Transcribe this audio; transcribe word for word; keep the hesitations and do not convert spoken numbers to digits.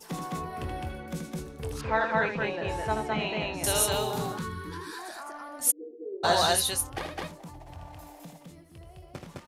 Heartbreaking that something so... I was just...